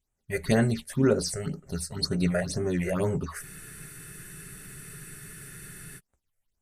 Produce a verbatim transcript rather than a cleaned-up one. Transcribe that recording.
Wir können nicht zulassen, dass unsere gemeinsame Währung durch